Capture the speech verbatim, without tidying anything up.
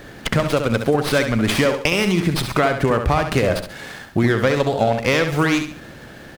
comes up in the fourth segment of the show, and you can subscribe to our podcast. We are available on every